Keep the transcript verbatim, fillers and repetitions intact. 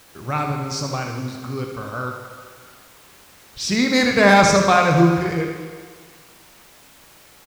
rather than somebody who's good for her. She needed to have somebody who could